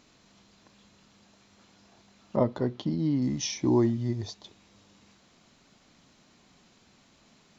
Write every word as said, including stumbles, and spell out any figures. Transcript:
а какие еще есть